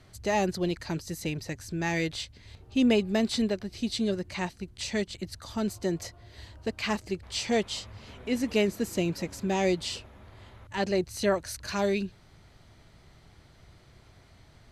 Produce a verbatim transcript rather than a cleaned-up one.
stands when it comes to same-sex marriage. He made mention that the teaching of the Catholic Church is constant. The Catholic Church is against the same-sex marriage. Adelaide Xerox Curry.